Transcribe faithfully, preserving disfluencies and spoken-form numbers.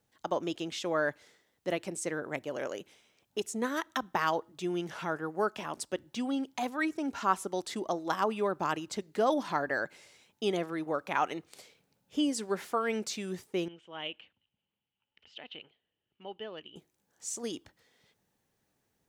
about making sure that I consider it regularly. It's not about doing harder workouts, but doing everything possible to allow your body to go harder in every workout. And he's referring to things like stretching, mobility, sleep,